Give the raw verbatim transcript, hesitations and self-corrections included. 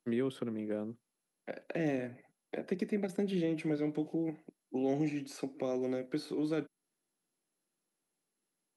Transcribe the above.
mil, se eu não me engano. É, até que tem bastante gente, mas é um pouco longe de São Paulo, né? Pessoas,